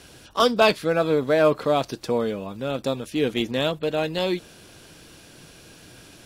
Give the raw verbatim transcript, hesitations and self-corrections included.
I'm back for another Railcraft tutorial. I know I've done a few of these now, but I know